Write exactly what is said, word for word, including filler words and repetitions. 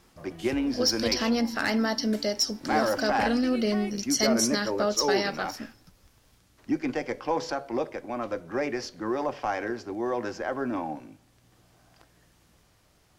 Großbritannien vereinbarte mit der Truppenluftwaffe Brno den Lizenznachbau zweier Waffen. You can take a close-up look at one of the greatest guerrilla fighters the world has ever known.